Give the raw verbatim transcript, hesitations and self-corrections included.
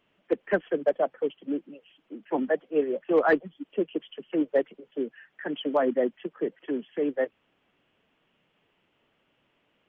the person that approached me is from that area. So I didn't take it to say that it's a countrywide. I took it to say that